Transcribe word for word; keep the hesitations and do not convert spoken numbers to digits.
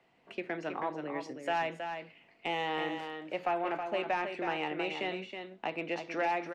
keyframes on all the layers inside. And if I want to play back through my animation, I can just drag